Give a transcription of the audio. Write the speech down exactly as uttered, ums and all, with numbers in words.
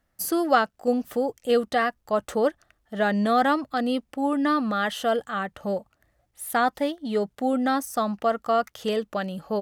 Wushu वा कुङ फू एउटा कठोर र नरम अनि पूर्ण मार्सल आर्ट हो, साथै यो पूर्ण सम्पर्क खेल पनि हो।